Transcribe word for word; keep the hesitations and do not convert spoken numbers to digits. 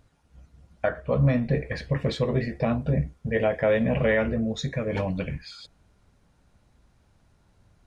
Actualmente es profesor visitante de la Academia Real de Música de Londres.